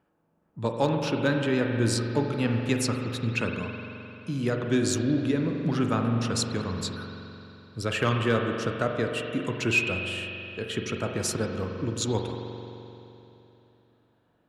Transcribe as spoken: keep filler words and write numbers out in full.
Bo on przybędzie jakby z ogniem pieca hutniczego i jakby z ługiem używanym przez piorących. Zasiądzie, aby przetapiać i oczyszczać, jak się przetapia srebro lub złoto.